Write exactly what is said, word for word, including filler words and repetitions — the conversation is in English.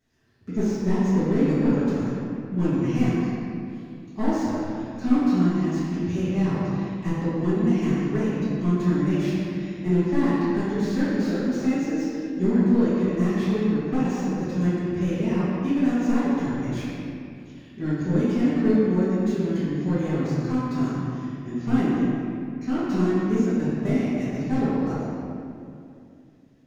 because that's the rate over time, one and a half. Also, comp time has to be paid out at the one and a half rate on termination. And in fact, under certain circumstances, your employee can actually request that the time be paid out even outside of termination. Your employee can accrue more than two hundred forty hours of comp time. And finally, comp time isn't a thing at the federal level.